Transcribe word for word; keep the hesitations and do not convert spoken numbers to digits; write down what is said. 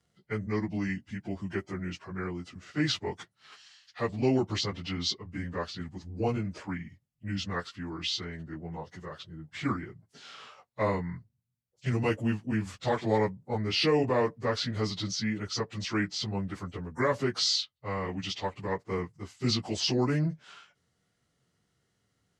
and notably people who get their news primarily through Facebook, have lower percentages of being vaccinated, with one in three Newsmax viewers saying they will not get vaccinated, period. Um, you know, Mike, we've, we've talked a lot of, on the show about vaccine hesitancy and acceptance rates among different demographics. Uh, we just talked about the, the physical sorting